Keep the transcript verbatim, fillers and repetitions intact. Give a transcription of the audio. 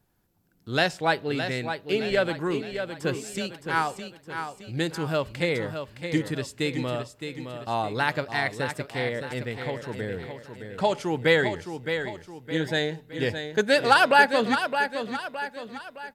less likely less than likely any, other group any other group to seek to out, seek out mental health care, mental health care due to the stigma, to the stigma uh, lack of access, uh, lack to, care, access and to care, cultural barriers. Cultural, cultural barriers. Cultural barriers. You know what I'm saying? Yeah. Because a lot of black folks, a lot of black folks, a lot of black folks,